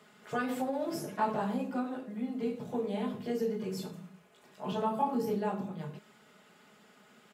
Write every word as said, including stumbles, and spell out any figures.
Triforce apparaît comme l'une des premières pièces de détection. Alors j'aimerais croire que c'est la première.